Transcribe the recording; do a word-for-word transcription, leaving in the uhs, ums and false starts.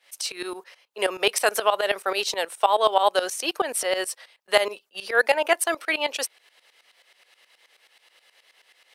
to, you know, make sense of all that information and follow all those sequences, then you're going to get some pretty interesting